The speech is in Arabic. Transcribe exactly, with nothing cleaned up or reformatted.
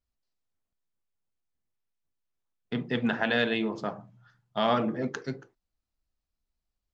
اب- ابن حلال، ايوه صح. اه،